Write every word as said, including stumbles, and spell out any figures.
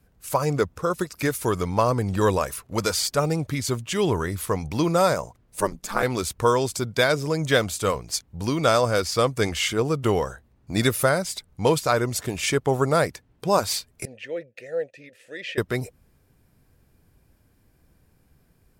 Find the perfect gift for the mom in your life with a stunning piece of jewelry from Blue Nile. From timeless pearls to dazzling gemstones, Blue Nile has something she'll adore. Need it fast? Most items can ship overnight. Plus, enjoy guaranteed free shipping